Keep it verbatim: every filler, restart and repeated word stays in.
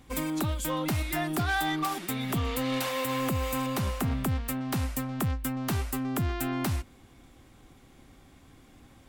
常说一夜在梦里头。